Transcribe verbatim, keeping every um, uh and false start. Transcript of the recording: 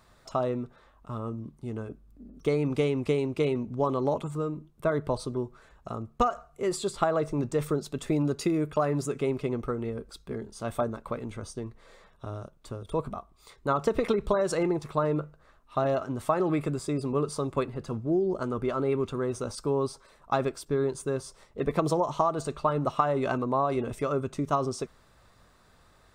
time, um, you know, game, game, game, game, won a lot of them. Very possible. Um, but it's just highlighting the difference between the two climbs that Game King and Pro Neo experience. I find that quite interesting uh, to talk about. Now, typically players aiming to climb higher in the final week of the season will at some point hit a wall and they'll be unable to raise their scores. I've experienced this. It becomes a lot harder to climb the higher your M M R. You know, if you're over two thousand six